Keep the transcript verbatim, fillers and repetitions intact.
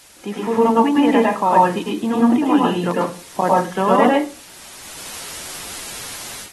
Ti furono quindi raccolti in un primo libro, folklore